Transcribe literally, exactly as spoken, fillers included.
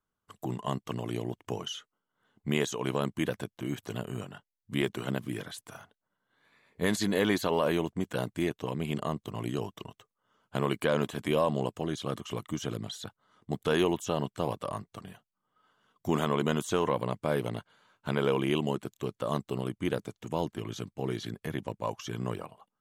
kun Anton oli ollut pois. Mies oli vain pidätetty yhtenä yönä, viety hänen vierestään. Ensin Elisalla ei ollut mitään tietoa, mihin Anton oli joutunut. Hän oli käynyt heti aamulla poliisilaitoksella kyselemässä, mutta ei ollut saanut tavata Antonia. Kun hän oli mennyt seuraavana päivänä, hänelle oli ilmoitettu, että Anton oli pidätetty valtiollisen poliisin erivapauksien nojalla.